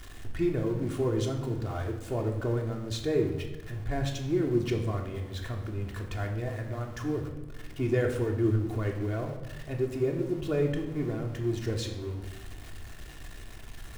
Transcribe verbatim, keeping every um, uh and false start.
Pino, before his uncle died, thought of going on the stage, and passed a year with Giovanni and his company in Catania and on tour. He therefore knew him quite well, and at the end of the play took me round to his dressing room.